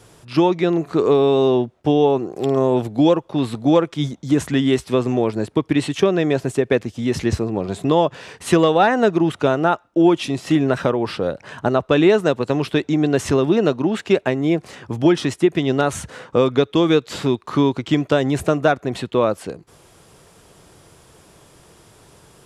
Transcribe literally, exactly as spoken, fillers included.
Джогинг э, по, э, в горку, с горки, если есть возможность. По пересеченной местности, опять-таки, если есть возможность. Но силовая нагрузка, она очень сильно хорошая. Она полезная, потому что именно силовые нагрузки, они в большей степени нас э, готовят к каким-то нестандартным ситуациям.